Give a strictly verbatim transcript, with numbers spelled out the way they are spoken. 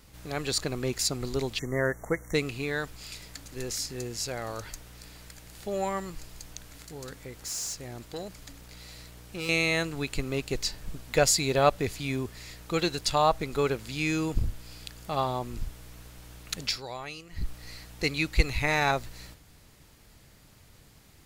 And I'm just going to make some little generic quick thing here. This is our form, for example. And we can make it, gussy it up. If you go to the top and go to View, um, Drawing, then you can have